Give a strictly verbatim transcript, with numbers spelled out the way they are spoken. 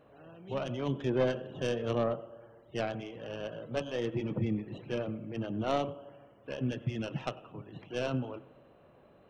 وأن ينقذ سائر يعني من لا يدين بدين الإسلام من النار، لأن دين الحق هو الإسلام.